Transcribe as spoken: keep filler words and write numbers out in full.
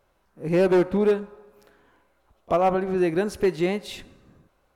Reabertura. Palavra livre de grande expediente.